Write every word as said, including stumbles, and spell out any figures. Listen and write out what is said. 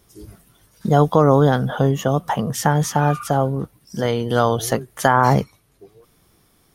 有個老人去左屏山沙洲利路食齋